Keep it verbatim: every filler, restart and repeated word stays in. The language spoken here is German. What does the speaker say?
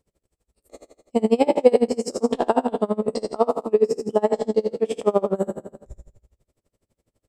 Ernährt wird dies unter anderem mit den aufgelösten Leichen der Verstorbenen.